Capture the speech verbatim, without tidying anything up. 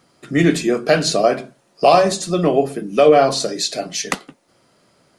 The community of Penside lies to the north in Lower Alsace Township.